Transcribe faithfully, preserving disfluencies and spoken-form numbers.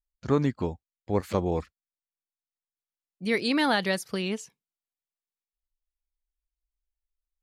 electrónico, por favor. Your email address, please.